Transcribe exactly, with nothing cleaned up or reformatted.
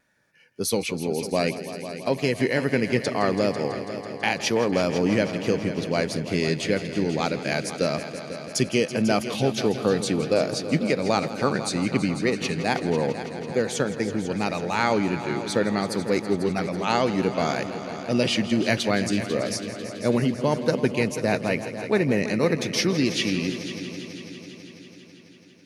the social rules. Like, okay, if you're ever going to get to our level, at your level, you have to kill people's wives and kids. You have to do a lot of bad stuff to get enough cultural currency with us. You can get a lot of currency. You can be rich in that world. There are certain things we will not allow you to do. Certain amounts of weight we will not allow you to buy unless you do X, Y, and Z for us. And when he bumped up against that, like, wait a minute, in order to truly achieve